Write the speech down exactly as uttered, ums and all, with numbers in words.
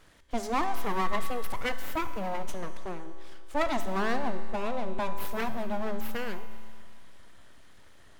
His nose, however, seems to upset the original plume, for it is long and thin and bent slightly to one side.